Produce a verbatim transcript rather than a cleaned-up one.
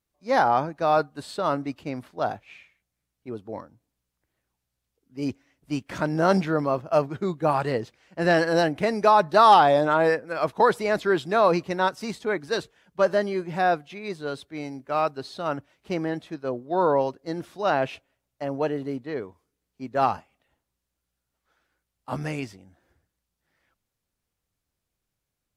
yeah, God the Son became flesh. He was born. The the conundrum of, of who God is. And then, and then can God die? And I, of course the answer is no, he cannot cease to exist. But then you have Jesus, being God the Son, came into the world in flesh, and what did he do? He died. Amazing.